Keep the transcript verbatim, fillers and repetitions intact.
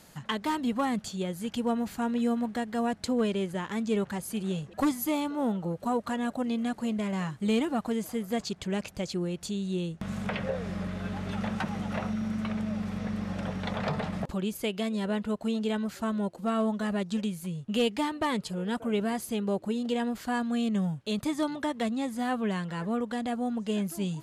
agambibwa nti yaziikibwa mu faamu y'omugagga wa Towereza Angelo Kasirye kuzzeemu ng'okwawukanako n'ennaku endala leero bakozesezza kitulakita kiweetiiye. Poliisi eganya abantu okuyingira mu faamu okubaawo ng'abajulizi ng'egamba nti olunaku lwe baasemba okuyingira mu faamu eno ente z'omugagga nnya zaabulanga abooluganda b'omugenzi